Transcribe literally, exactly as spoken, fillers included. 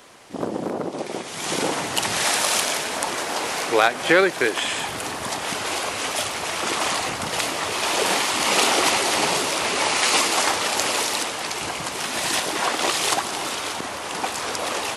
Black jellyfish.